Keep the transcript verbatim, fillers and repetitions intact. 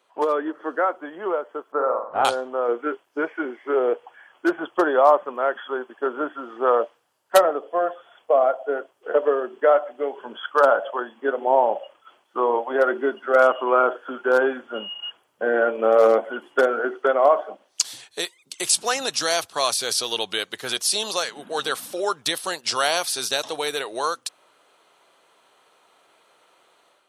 Well, you forgot the U S F L, ah. and uh, this this is uh, this is pretty awesome actually, because this is uh, kind of the first spot that ever got to go from scratch, where you get them all. So we had a good draft the last two days, and and uh, it's been it's been awesome. It, explain the draft process a little bit, because it seems like, were there four different drafts? Is that the way that it worked?